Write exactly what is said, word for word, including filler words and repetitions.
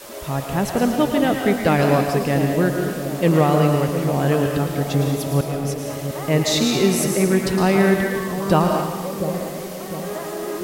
podcast, but I'm helping out Creep Dialogues again, and we're in Raleigh, North Carolina with Doctor James Williams, and she is a retired doc